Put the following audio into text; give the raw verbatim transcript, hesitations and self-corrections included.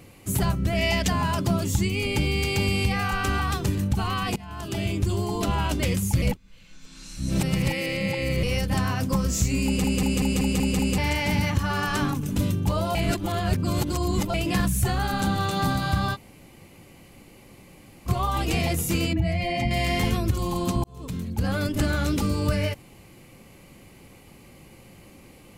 Essa pedagogia vai além do A B C. Pedagogia erra, põe o banco do em ação. Conhecimento plantando